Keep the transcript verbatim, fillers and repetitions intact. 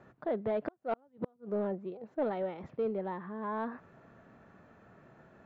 quite bad cause a lot of people also don't know what is it so like when I explain they like !huh!